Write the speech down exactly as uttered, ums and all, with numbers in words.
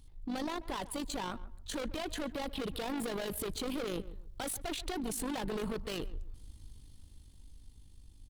मला काचेच्या छोट्या छोट्या खिडक्यांजवळचे चेहरे अस्पष्ट दिसू लागले होते.